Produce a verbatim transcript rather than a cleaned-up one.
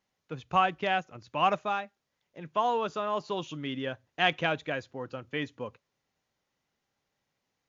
the podcast on Spotify, and follow us on all social media at Couch Guy Sports on Facebook.